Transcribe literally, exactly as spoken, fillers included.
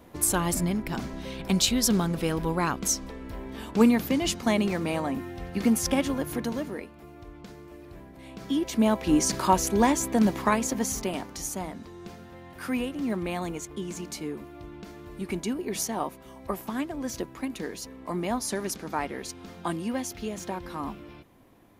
size, and income, and choose among available routes. When you're finished planning your mailing, you can schedule it for delivery. Each mail piece costs less than the price of a stamp to send. Creating your mailing is easy too. You can do it yourself or find a list of printers or mail service providers on U S P S dot com.